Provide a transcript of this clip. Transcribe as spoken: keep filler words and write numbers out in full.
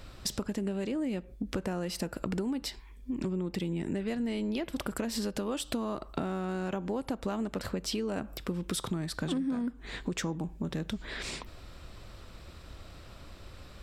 Пока ты говорила, я пыталась так обдумать внутренне. Наверное, нет, вот как раз из-за того, что э, работа плавно подхватила, типа, выпускной, скажем угу. так, учебу вот эту.